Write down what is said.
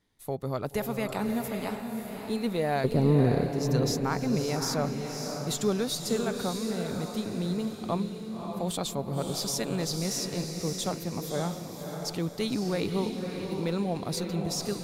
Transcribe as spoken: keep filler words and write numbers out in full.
forbehold. Og derfor vil jeg gerne høre fra jer. Egentlig vil jeg gerne uh, det sted snakke med jer, så hvis du har lyst til at komme med, med din mening om forsvarsforbeholdet, så send en sms ind på tolv femogfyrre. Skriv D U A H, et mellemrum, og så din besked